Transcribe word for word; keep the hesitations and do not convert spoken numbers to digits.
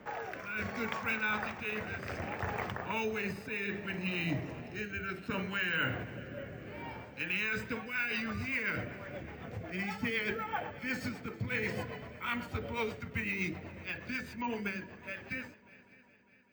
My good friend Ozzie Davis always said when he ended up somewhere, and they asked him, why are you here? And he said, this is the place I'm supposed to be at this moment, at this